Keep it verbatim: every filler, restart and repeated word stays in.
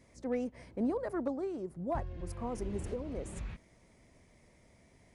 history, and you'll never believe what was causing his illness.